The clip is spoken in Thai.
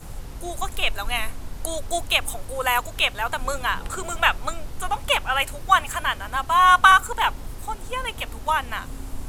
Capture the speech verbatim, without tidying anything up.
กูก็เก็บแล้วไงกูกูเก็บของกูแล้วกูเก็บแล้วแต่มึงอ่ะคือมึงแบบมึงจะต้องเก็บอะไรทุกวันขนาดนั้นนะบ้าป้าคือแบบคนเหี้ยอะไรเก็บทุกวันน่ะ